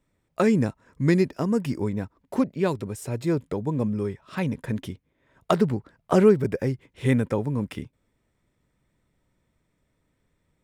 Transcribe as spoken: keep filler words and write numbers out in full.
ꯑꯩꯅ ꯃꯤꯅꯤꯠ ꯑꯃꯒꯤ ꯑꯣꯏꯅ ꯈꯨꯠ ꯌꯥꯎꯗꯕ ꯁꯥꯖꯦꯜ ꯇꯧꯕ ꯉꯝꯂꯣꯏ ꯍꯥꯏꯅ ꯈꯟꯈꯤ, ꯑꯗꯨꯕꯨ ꯑꯔꯣꯏꯕꯗ ꯑꯩ ꯍꯦꯟꯅ ꯇꯧꯕ ꯉꯝꯈꯤ꯫